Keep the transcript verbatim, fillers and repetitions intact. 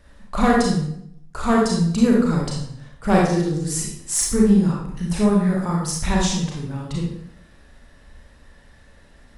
"Carton, Carton, dear Carton," cried little Lucy, springing up and throwing her arms passionately round him.